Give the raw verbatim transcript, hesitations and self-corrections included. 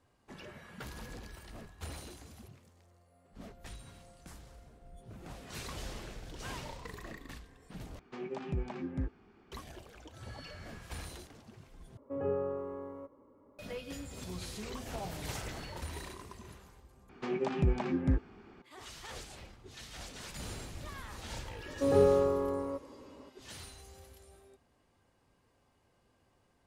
Ladies will soon fall.